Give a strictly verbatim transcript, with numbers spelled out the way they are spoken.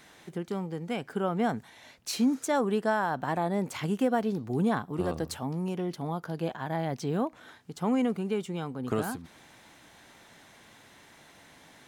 될 정도인데 그러면 진짜 우리가 말하는 자기계발이 뭐냐 우리가 어. 또 정의를 정확하게 알아야지요. 정의는 굉장히 중요한 거니까. 그렇습니다.